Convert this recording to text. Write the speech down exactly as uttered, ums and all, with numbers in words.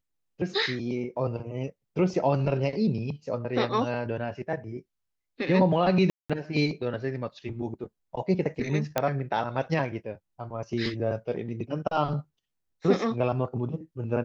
Terus si ownernya, terus si ownernya ini, si owner yang uh-uh. donasi tadi, uh-uh. dia ngomong lagi donasi, donasi lima ratus ribu gitu. Oke, kita kirimin uh-uh. sekarang, minta alamatnya gitu, sama si donatur ini ditentang. Terus nggak uh-uh. lama kemudian beneran